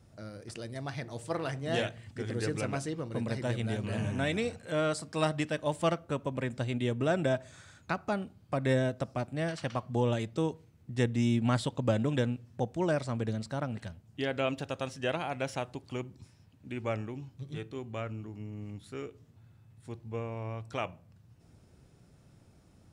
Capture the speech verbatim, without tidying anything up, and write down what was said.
uh, istilahnya mah handover lahnya ya, diterusin sama si pemerintah, pemerintah Hindia, Hindia Belanda. Belanda. Nah ini uh, setelah di take over ke pemerintah Hindia Belanda, kapan pada tepatnya sepak bola itu jadi masuk ke Bandung dan populer sampai dengan sekarang nih Kang? Ya dalam catatan sejarah ada satu klub di Bandung mm-hmm. yaitu Bandungse Football Club.